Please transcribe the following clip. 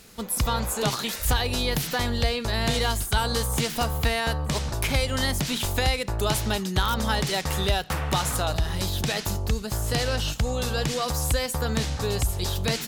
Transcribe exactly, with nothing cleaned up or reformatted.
zwanzig. Doch ich zeige jetzt deinem Lame Ass, wie das alles hier verfährt. Okay, du nennst mich Faggot, du hast meinen Namen halt erklärt, du Bastard. Ich wette, du bist selber schwul, weil du obsessed damit bist. Ich wette,